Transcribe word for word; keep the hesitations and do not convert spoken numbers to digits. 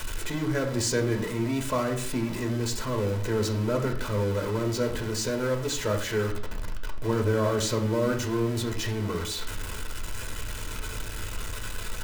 After you have descended eighty-five feet in this tunnel, there is another tunnel that runs up to the center of the structure where there are some large rooms or chambers.